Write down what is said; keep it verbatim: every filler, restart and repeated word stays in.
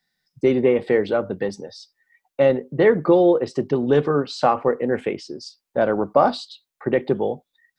day-to-day affairs of the business. And their goal is to deliver software interfaces that are robust, predictable,